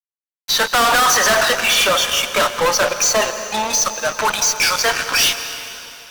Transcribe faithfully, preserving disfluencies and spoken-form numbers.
Cependant, ces attributions se superposent avec celles du ministre de la Police, Joseph Fouché.